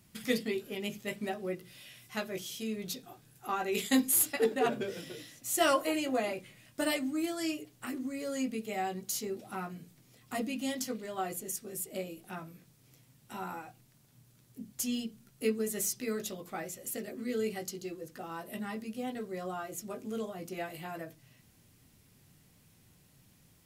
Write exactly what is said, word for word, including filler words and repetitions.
going to be anything that would have a huge audience. and, um, so anyway, but I really, I really began to, um, I began to realize this was a um, uh, deep, it was a spiritual crisis, and it really had to do with God. And I began to realize what little idea I had of